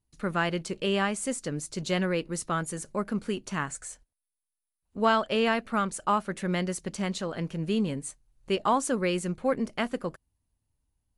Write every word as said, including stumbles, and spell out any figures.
provided to A I systems to generate responses or complete tasks. While A I prompts offer tremendous potential and convenience, they also raise important ethical